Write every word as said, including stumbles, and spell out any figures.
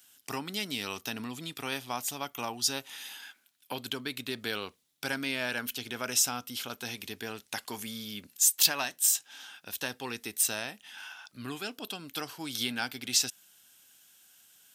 proměnil ten mluvní projev Václava Klause od doby, kdy byl premiérem v těch devadesátých letech, kdy byl takový střelec v té politice. Mluvil potom trochu jinak, když se